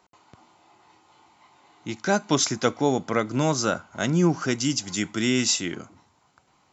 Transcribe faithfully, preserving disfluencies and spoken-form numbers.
и как после такого прогноза они уходить в депрессию